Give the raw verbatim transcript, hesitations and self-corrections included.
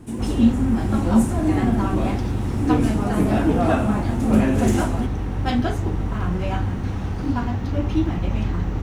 พีชเหมือนต้องออกงานตอนนี้กำลังจะมันก็มันก็สูงตามเลยอะค่ะคุณป้าช่วยพี่หน่อยได้ไหมคะ